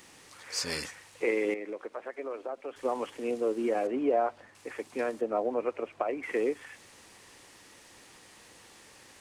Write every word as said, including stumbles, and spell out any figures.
Sí. Eh, lo que pasa que los datos que vamos teniendo día a día, efectivamente en algunos otros países,